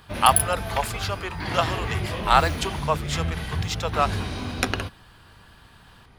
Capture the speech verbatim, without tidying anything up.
আপনার কফি শপের উদাহরণে আরেকজন কফি শপের প্রতিষ্ঠাতা